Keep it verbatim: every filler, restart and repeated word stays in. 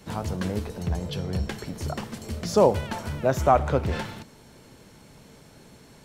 how to make a Nigerian pizza. So let's start cooking.